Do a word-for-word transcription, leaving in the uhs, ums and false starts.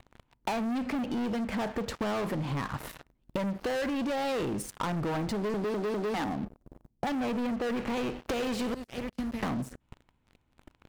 And you can even cut the twelve in half. In thirty days, I'm going to lose a pound. And maybe in thirty days, you lose eight or ten pounds.